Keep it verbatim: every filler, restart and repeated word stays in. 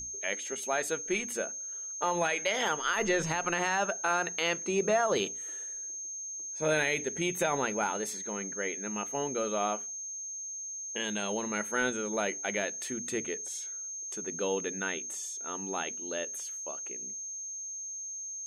extra slice of pizza. I'm like, damn, I just happen to have an empty belly. So then I ate the pizza. I'm like, wow, this is going great. And then my phone goes off. And uh, one of my friends is like, I got two tickets to the Golden Knights. I'm like, let's fucking